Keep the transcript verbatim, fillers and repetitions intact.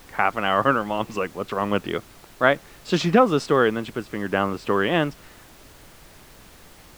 half an hour and her mom's like, what's wrong with you? Right? So she tells this story and then she puts her finger down and the story ends.